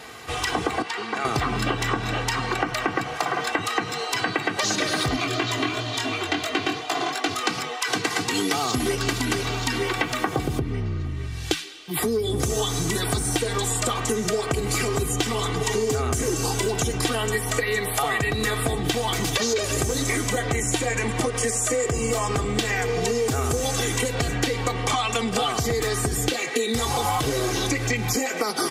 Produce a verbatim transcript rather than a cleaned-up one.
Never settle, stop and walk until it's done. Hold your ground and stay and fight and never run. Represent and put your city on the map. Get that paper pile and watch it as it's stacking up. Stick together,